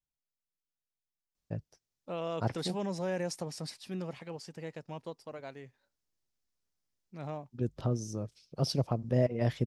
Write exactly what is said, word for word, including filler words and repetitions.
فات. اه كنت عارفه؟ بشوفه وانا صغير يا اسطى، بس ما شفتش منه غير حاجه بسيطه كده، كانت ماما بتقعد تتفرج عليه. اه. بتهزر. اشرف عباية يا اخي